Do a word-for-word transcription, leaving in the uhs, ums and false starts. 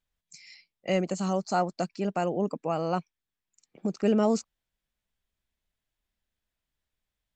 mitä sä haluat saavuttaa kilpailun ulkopuolella. Mutta kyllä mä uskon,